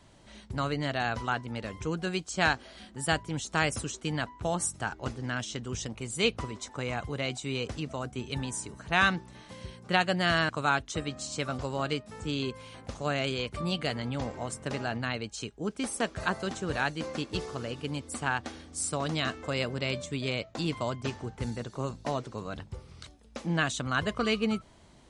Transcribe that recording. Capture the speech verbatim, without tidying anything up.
novinara Vladimira Đudovića, zatim šta je suština posta od naše Dušanke Zeković koja uređuje i vodi emisiju Hram. Dragana Kovačević će vam govoriti koja je knjiga na nju ostavila najveći utisak, a to će uraditi i koleginica Sonja koja uređuje i vodi Gutenbergov odgovor. Naša mlada koleginica